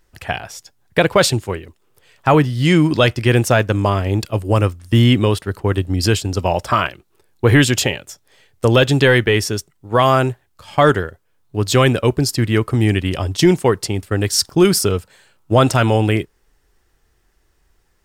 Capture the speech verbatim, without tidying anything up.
cast. Got a question for you. How would you like to get inside the mind of one of the most recorded musicians of all time? Well, here's your chance. The legendary bassist Ron Carter will join the Open Studio community on June fourteenth for an exclusive, one-time only